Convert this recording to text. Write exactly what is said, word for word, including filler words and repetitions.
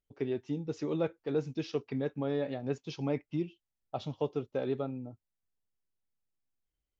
وكرياتين، بس يقول لك لازم تشرب كميات ميه، يعني لازم تشرب ميه كتير عشان خاطر تقريبا.